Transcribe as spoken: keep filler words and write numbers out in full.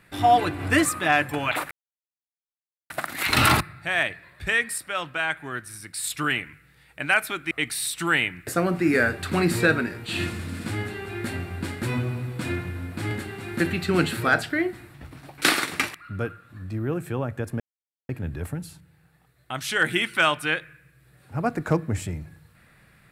haul with this bad boy. Hey, pig spelled backwards is extreme. And that's what the extreme. I want the uh, twenty-seven inch. fifty-two inch flat screen? But do you really feel like that's making a difference? I'm sure he felt it. How about the Coke machine?